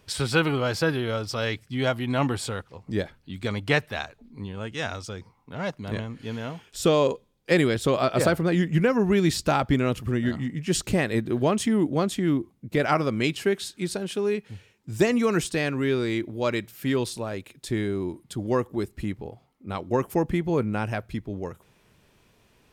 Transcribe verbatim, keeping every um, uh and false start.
specifically what I said to you, I was like, you have your number circle. Yeah. You're going to get that. And you're like, yeah. I was like, all right, man, yeah. man you know? So anyway, so uh, aside yeah. from that, you, you never really stop being an entrepreneur. You, no. you, you just can't. It, once you once you get out of the matrix, essentially, then you understand really what it feels like to to work with people, not work for people and not have people work.